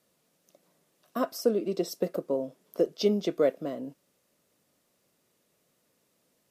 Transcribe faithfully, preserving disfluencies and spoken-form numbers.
Absolutely despicable that gingerbread men